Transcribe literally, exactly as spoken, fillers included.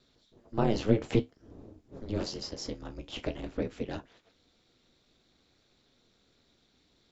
Mine is red feet. Yours is the same. I mean, chicken have red feet. Huh?